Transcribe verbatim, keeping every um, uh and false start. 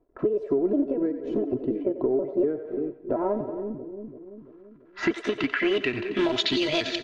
Please roll in direction, and if you go here down sixty degrees, then mostly left.